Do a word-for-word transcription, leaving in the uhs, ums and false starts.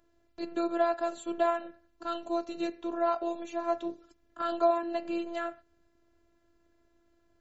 Iddoo biraa kan Sudaan kan kooti jetturraa oomishaatu aangawaan nageenyaa